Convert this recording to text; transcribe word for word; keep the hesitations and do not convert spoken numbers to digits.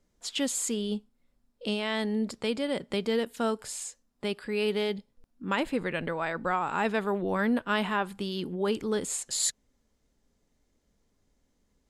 Let's just see. And they did it. They did it, folks. They created my favorite underwire bra I've ever worn. I have the weightless